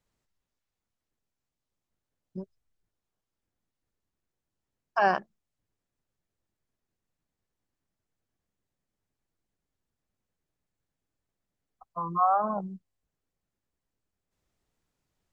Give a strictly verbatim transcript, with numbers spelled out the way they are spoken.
ค่ะอ๋อ